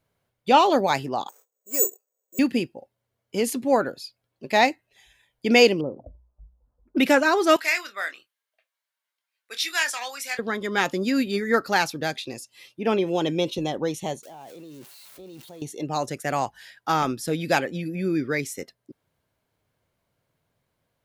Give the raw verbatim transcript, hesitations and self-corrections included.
Y'all are why he lost. You. You people. His supporters. Okay? You made him lose. Because I was okay with Bernie. But you guys always had to run your mouth. And you, you're a class reductionist. You don't even want to mention that race has uh, any any place in politics at all. Um, so you got to, you, you erase it.